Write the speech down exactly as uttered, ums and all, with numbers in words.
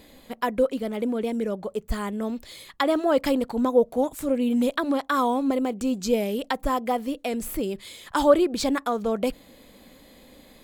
andũ igana rĩmwe rĩa mĩrongo ĩtano arĩa moĩkaine kuma gũkũ bũrũri-inĩ, amwe ao marĩ ma D J, atangathi, M C, ahũri mbica na athondeki